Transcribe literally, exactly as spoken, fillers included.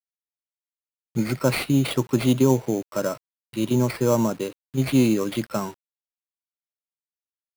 難しい食事療法から下痢の世話までにじゅうよじかん